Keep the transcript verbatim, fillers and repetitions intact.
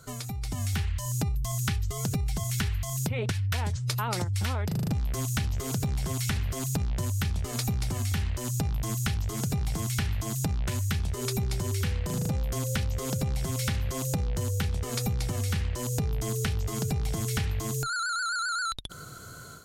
Take back our heart.